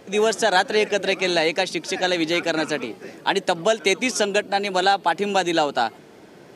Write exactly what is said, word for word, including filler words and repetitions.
दिवसचा रात्र एकत्र केलेला एका शिक्षकाला विजयी करण्यासाठी आणि तब्बल तेहतीस संघटनांनी मला पाठिंबा दिला होता।